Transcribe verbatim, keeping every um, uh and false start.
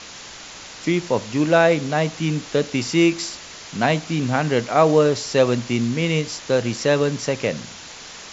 fifth of July nineteen thirty-six, nineteen hundred hours seventeen minutes thirty-seven seconds.